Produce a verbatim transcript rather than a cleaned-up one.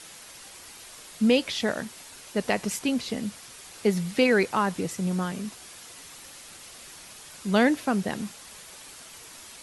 Make sure that that distinction is very obvious in your mind. Learn from them.